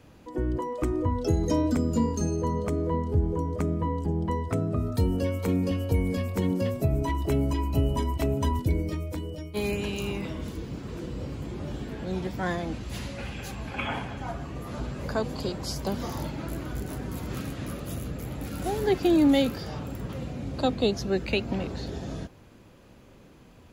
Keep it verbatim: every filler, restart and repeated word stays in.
Different cupcake stuff. How can you make cupcakes with cake mix?